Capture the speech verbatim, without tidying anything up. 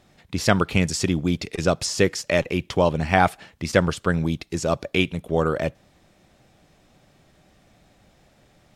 December Kansas City wheat is up six at eight twelve and a half. December spring wheat is up eight and a quarter at